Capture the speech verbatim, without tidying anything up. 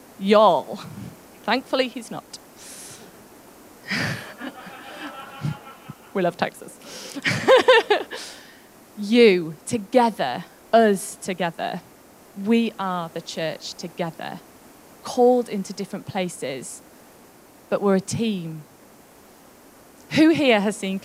Y'all. Thankfully, he's not. We love Texas. You, together, us together. We are the church together, called into different places, but we're a team. Who here has seen